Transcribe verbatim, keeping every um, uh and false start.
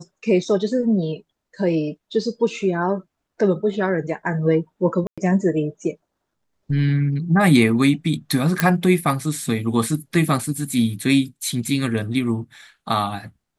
可以说就是你可以就是不需要，根本不需要人家安慰，我可不可以这样子理解？嗯，那也未必，主要是看对方是谁。如果是对方是自己最亲近的人，例如啊、